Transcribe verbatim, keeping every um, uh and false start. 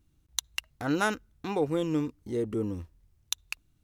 Anan mbɔ ho enum yɛ eduonu.